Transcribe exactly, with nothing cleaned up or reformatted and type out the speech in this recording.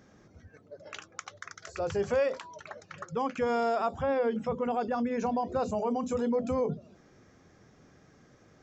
Ça c'est fait. Donc euh, après, une fois qu'on aura bien mis les jambes en place, on remonte sur les motos.